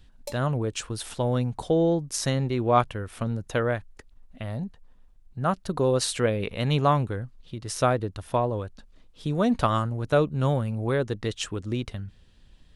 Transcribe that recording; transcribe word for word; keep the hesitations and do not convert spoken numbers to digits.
down which was flowing cold, sandy water from the Terek, and, not to go astray any longer, he decided to follow it. He went on without knowing where the ditch would lead him.